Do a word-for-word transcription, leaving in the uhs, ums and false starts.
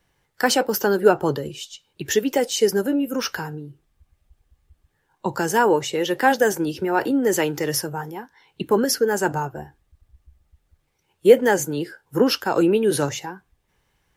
Kasia postanowiła podejść i przywitać się z nowymi wróżkami. Okazało się, że każda z nich miała inne zainteresowania i pomysły na zabawę. Jedna z nich, wróżka o imieniu Zosia,